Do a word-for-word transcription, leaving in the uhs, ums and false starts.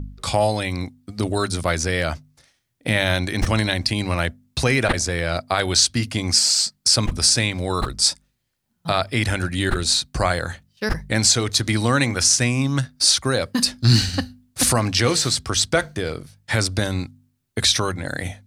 calling the words of Isaiah. And in twenty nineteen, when I played Isaiah, I was speaking s- some of the same words uh, eight hundred years prior. Sure. And so to be learning the same script from Joseph's perspective has been extraordinary.